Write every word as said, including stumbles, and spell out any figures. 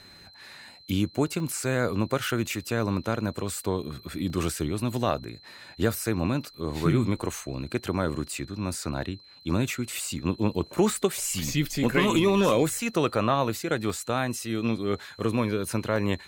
І потім це, ну, перше відчуття елементарне просто і дуже серйозне влади. Я в цей момент говорю в мікрофон, який тримаю в руці, тут на сценарій, і мене чують всі. Ну, от просто всі. Всі в цій от, країні. Ну, ну, всі телеканали, всі радіостанції, ну, розмовні центральні